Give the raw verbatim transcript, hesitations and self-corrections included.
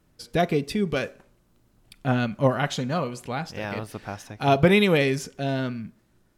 decade too, but um, or actually no, it was the last decade. Yeah, it was the past decade. Uh, but anyways, um,